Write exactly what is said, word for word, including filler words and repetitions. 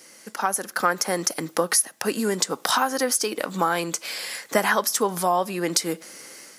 positive content and books that put you into a positive state of mind that helps to evolve you into